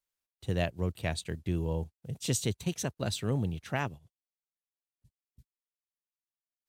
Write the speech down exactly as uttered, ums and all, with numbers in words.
to that Rodecaster Duo. It's just, it takes up less room when you travel.